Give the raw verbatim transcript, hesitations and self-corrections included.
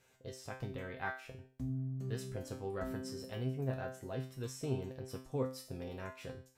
is secondary action. This principle references anything that adds life to the scene and supports the main action.